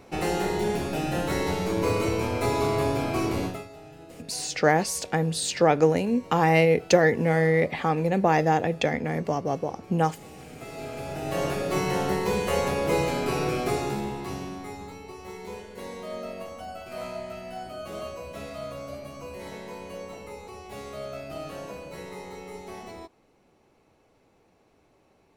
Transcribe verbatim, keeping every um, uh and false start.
Stressed, I'm struggling, I don't know how I'm gonna buy that, I don't know, blah blah blah. Nothing.